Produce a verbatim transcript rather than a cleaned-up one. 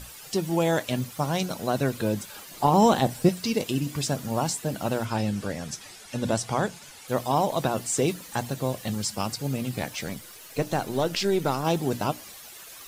activewear, and fine leather goods, all at fifty to eighty percent less than other high-end brands. And the best part? They're all about safe, ethical, and responsible manufacturing. Get that luxury vibe without